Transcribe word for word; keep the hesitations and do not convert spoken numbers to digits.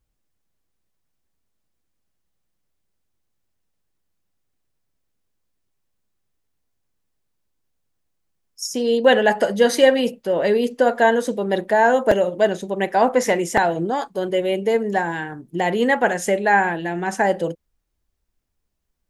Sí, bueno, las to- yo sí he visto, he visto acá en los supermercados, pero bueno, supermercados especializados, ¿no? Donde venden la, la harina para hacer la, la masa de tortilla.